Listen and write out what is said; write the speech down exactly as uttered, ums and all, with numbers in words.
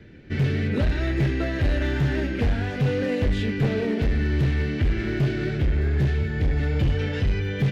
Love you, but I gotta let you go.